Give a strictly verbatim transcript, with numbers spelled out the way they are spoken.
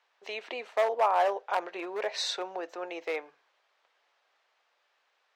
Ddifrifol wael am ryw reswm wyddwn i ddim.